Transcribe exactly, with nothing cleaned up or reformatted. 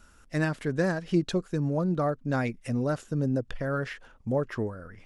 And after that he took them one dark night and left them in the parish mortuary.